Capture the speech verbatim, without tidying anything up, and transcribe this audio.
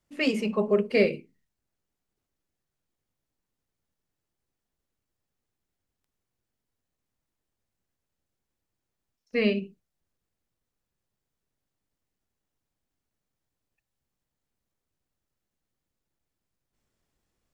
físico, ¿por qué? Sí,